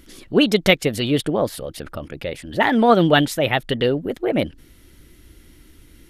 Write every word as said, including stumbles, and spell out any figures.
We detectives are used to all sorts of complications, and more than once they have to do with women.